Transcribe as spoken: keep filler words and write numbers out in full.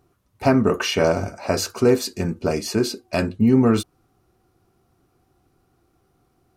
Pembrokeshire has cliffs in places and numerous